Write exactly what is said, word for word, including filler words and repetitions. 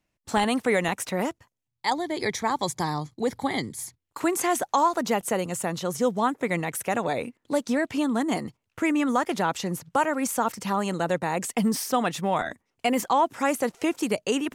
Planning for your next trip? Elevate your travel style with Quince. Quince has all the jet-setting essentials you'll want for your next getaway, like European linen, premium luggage options, buttery soft Italian leather bags, and so much more. And is all priced at fifty to eighty